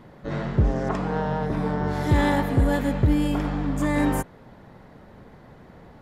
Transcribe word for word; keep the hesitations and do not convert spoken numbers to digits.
Have you ever been dancing?